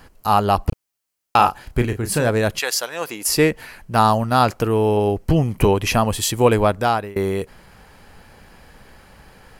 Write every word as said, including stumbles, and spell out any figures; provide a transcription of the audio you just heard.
alla per le persone ad avere accesso alle notizie. Da un altro punto, diciamo, se si vuole guardare